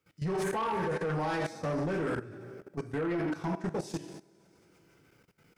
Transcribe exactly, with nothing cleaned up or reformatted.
you'll find that their lives are littered with very uncomfortable situations.